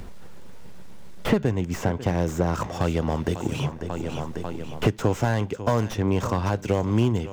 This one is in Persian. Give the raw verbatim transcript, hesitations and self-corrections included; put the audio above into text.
چه بنویسم که از زخم‌هایمان بگوییم؟ که تفنگ آنچه می‌خواهد را می‌نویسد.